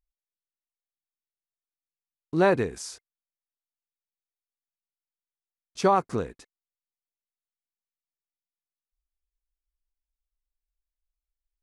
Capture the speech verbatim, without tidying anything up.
lettuce, chocolate,